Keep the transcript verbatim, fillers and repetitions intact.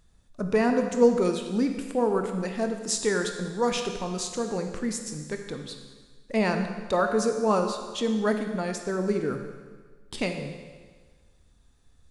A band of Drilgos leaped forward from the head of the stairs and rushed upon the struggling priests and victims. And, dark as it was, Jim recognized their leader, Cain.